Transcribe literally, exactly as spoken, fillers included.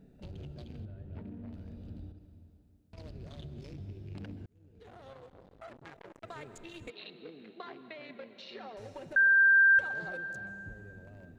My T V, my favorite show was a